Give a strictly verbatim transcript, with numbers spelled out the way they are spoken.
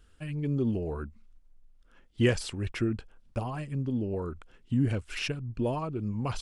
Dying in the Lord. Yes, Richard, die in the Lord. You have shed blood and must